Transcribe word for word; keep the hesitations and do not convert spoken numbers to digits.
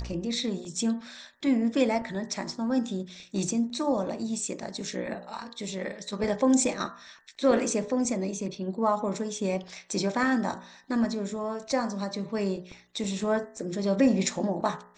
肯定是已经对于未来可能产生的问题已经做了一些的，就是啊，就是所谓的风险啊，做了一些风险的一些评估啊，或者说一些解决方案的。那么就是说这样子的话，就会就是说怎么说叫未雨绸缪吧。